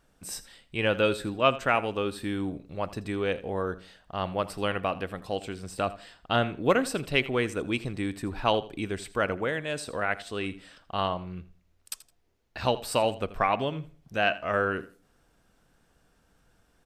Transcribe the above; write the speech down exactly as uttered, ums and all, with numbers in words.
You know, those who love travel, those who want to do it or um, want to learn about different cultures and stuff. Um, what are some takeaways that we can do to help either spread awareness or actually um, help solve the problem that are